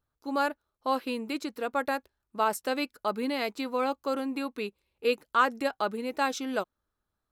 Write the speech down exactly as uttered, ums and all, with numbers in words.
कुमार हो हिंदी चित्रपटांत वास्तवीक अभिनयाची वळख करून दिवपी एक आद्य अभिनेता आशिल्लो.